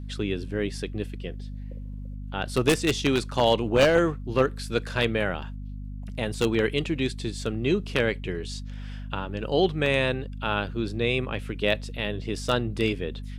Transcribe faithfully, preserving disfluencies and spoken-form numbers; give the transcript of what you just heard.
actually is very significant. Uh, so this issue is called Where Lurks the Chimera? And so we are introduced to some new characters. Um, an old man uh, whose name I forget, and his son David.